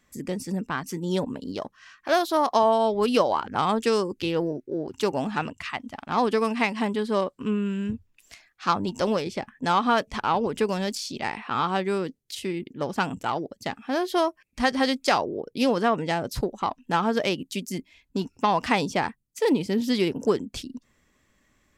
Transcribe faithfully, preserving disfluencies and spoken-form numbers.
字跟生辰八字你有没有？他就说哦我有啊，然后就给了我我舅公他们看这样，然后我舅公看一看就说嗯好你等我一下，然后他然后我舅公就起来，然后他就去楼上找我这样，他就说他他就叫我，因为我在我们家的绰号，然后他说哎、欸、橘子你帮我看一下这个女生是不是有点问题，